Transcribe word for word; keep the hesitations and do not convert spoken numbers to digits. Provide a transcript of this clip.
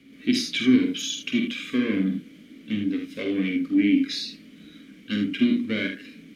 His troops stood firm in the following weeks and took back